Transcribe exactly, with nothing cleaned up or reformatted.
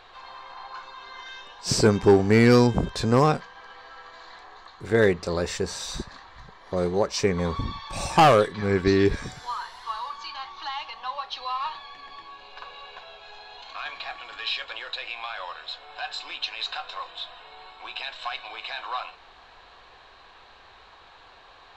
Simple meal tonight, very delicious. We're watching a pirate movie. What? I won't see that flag and know what you are? I'm captain of this ship and you're taking my orders. That's Leech and his cutthroats. We can't fight and we can't run.